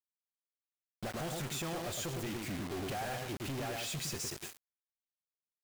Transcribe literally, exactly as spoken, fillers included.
La construction a survécu aux guerres et pillages successifs.